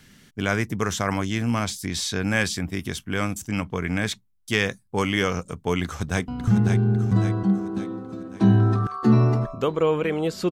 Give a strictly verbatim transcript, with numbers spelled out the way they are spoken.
δηλαδή την προσαρμογή μας στις νέες συνθήκες πλέον φθινοπορεινές και πολύ, πολύ κοντά, κοντά, κοντά, κοντά. Доброго времени суток.